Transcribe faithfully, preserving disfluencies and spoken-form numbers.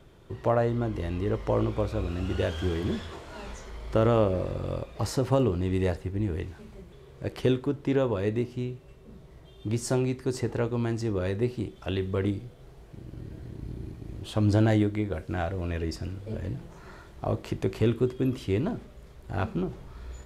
पढाइमा ध्यान दिएर पढ्नुपर्छ भन्ने विद्यार्थी होइन, तर असफल हुने विद्यार्थी पनि होइन। खेलकुदतिर भएदेखि, गीत सङ्गीतको क्षेत्रको मान्छे भएदेखि अलि बढी सम्झना योग्य घटनाहरू हुने रहेछन् होइन। अब त्यो खेलकुद पनि थिएन आफ्नो,